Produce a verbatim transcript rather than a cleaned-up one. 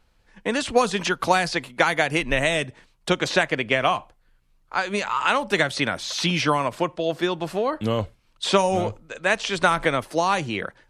And this wasn't your classic guy got hit in the head, took a second to get up. I mean, I don't think I've seen a seizure on a football field before. No. So no. Th- that's just not going to fly here.